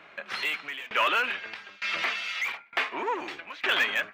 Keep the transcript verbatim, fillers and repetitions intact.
एक million dollar? मुश्किल नहीं है।